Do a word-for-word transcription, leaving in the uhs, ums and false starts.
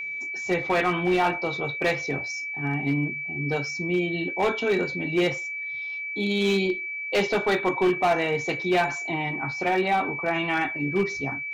se fueron muy altos los precios uh, en, en dos mil ocho y dos mil diez. Y esto fue por culpa de sequías en Australia, Ucrania y Rusia.